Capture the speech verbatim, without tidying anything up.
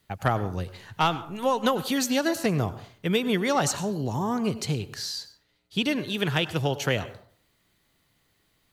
Yeah, probably. Um, well, no, here's the other thing, though. It made me realize how long it takes. He didn't even hike the whole trail.